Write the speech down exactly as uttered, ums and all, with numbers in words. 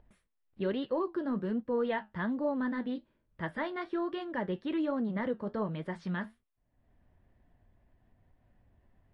より多くの文法や単語を学び、多彩な表現ができるようになることを目指します。